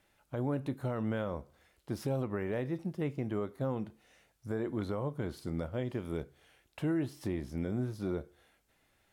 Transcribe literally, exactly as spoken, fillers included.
I went to Carmel to celebrate. I didn't take into account that it was August and the height of the tourist season, and this is a